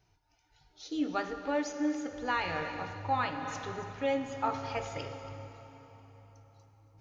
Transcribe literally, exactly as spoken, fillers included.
He was a personal supplier of coins to the Prince of Hesse.